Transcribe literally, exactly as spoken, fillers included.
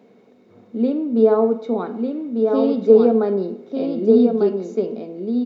Lim Biow Chuan, Lim Biow K. Jayamani, K. Jayamani, and Lee